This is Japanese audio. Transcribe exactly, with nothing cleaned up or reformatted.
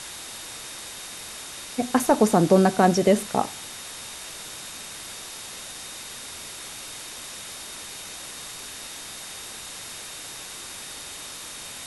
え、朝子さんどんな感じですか？